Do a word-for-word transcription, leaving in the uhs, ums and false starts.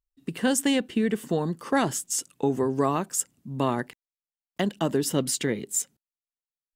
because they appear to form crusts over rocks, bark, and other substrates.